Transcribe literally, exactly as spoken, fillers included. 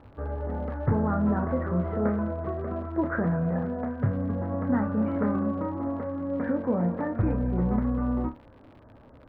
国王摇着头说，不可能的。马丁说，如果当巨石